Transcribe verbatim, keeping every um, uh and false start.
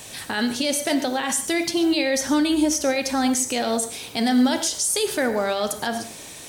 Um, he has spent the last thirteen years honing his storytelling skills in the much safer world of